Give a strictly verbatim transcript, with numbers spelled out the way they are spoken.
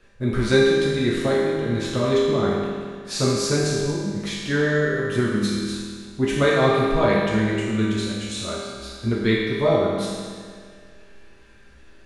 and presented to the affrighted and astonished mind some sensible exterior observances which might occupy it during its religious exercises, and abate the violence